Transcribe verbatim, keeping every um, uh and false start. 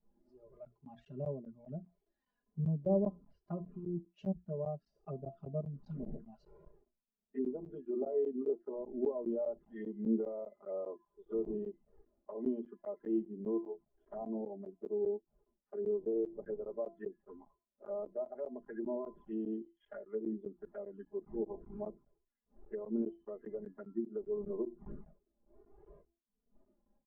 یو لږ ماشاءالله ولګوله، نو دا وخت ستاسو چېرته واست او دا خبر مو څنګه ترلاسه کړ؟ پنځم د جولای نولس سوه اوه اویا چې موږ زه د قومي شفاقۍ د نورو کسانو او ملګرو سره یو ځای په حیدرآباد جیل کې وم. دا هغه مکالمه وه چې شاعرلري ذوالفقار علي بوټو حکومت د قومي شفاقۍ باندې بندیز لګولو نه وروسته